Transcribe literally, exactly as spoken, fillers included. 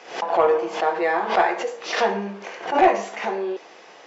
quality stuff, yeah. But I just can't. Sometimes I just can't